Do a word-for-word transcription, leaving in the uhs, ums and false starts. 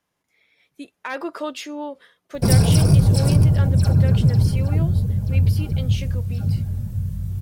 The agricultural production is oriented on the production of cereals, rapeseed and sugar beet.